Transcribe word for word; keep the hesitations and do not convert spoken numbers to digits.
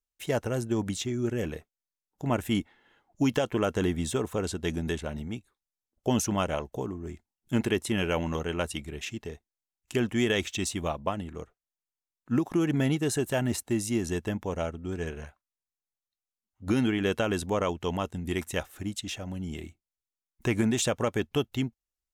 fii atras de obiceiuri rele, cum ar fi uitatul la televizor fără să te gândești la nimic, consumarea alcoolului, întreținerea unor relații greșite, cheltuirea excesivă a banilor, lucruri menite să-ți anestezieze temporar durerea. Gândurile tale zboară automat în direcția fricii și a mâniei. Te gândești aproape tot timpul